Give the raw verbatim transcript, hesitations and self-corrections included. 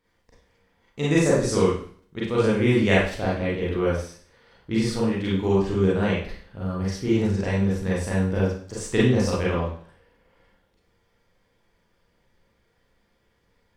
In this episode, which was a really abstract idea to us, we just wanted to go through the night, um, experience the timelessness and the, the stillness of it all.